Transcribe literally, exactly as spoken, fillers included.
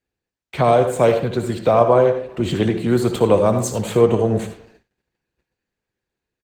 Karl zeichnete sich dabei durch religiöse Toleranz und Förderung